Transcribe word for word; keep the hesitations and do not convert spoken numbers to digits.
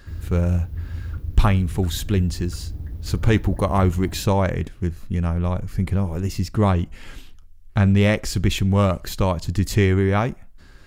for painful splinters. So people got overexcited with, you know, like thinking, oh, this is great. And the exhibition work started to deteriorate.